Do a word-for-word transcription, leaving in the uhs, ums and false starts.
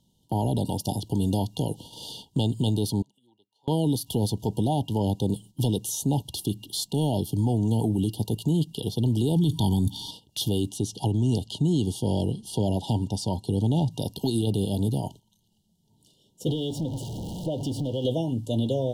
spara den någonstans på min dator. Men, men det som gjorde curl tror jag så populärt var att den väldigt snabbt fick stöd för många olika tekniker. Så den blev lite av en schweizisk armékniv för, för att hämta saker över nätet. Och är det än idag. Så det är som ett verktyg som är relevant än idag